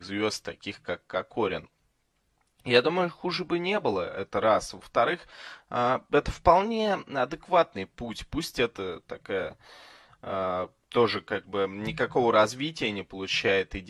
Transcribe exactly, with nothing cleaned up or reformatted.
звезд, таких как Кокорин. Я думаю, хуже бы не было, это раз. Во-вторых, это вполне адекватный путь. Пусть это такая тоже как бы никакого развития не получает идея